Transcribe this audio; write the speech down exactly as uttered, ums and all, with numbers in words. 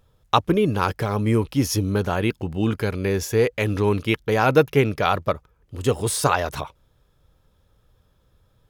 अपनी नाकामियों की ज़िम्मेदारी कबूल करने से एनरॉन की क़ियादत के इनकार पर मुझे गुस्सा आया था।